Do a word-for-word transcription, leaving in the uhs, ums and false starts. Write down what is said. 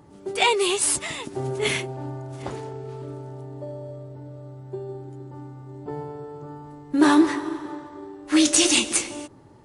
Dennis! Mum, we did it!